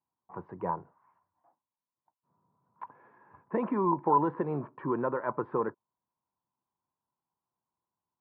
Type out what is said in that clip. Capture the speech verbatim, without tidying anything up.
office again. Thank you for listening to another episode of